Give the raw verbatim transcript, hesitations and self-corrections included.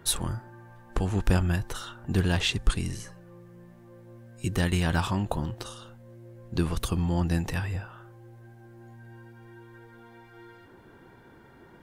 soin pour vous permettre de lâcher prise et d'aller à la rencontre de votre monde intérieur.